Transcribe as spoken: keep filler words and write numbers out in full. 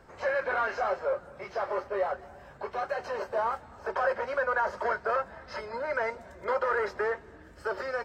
Ce ne deranjează? Nici a fost tăiat. Cu toate acestea, se pare că nimeni nu ne ascultă și nimeni nu dorește să vină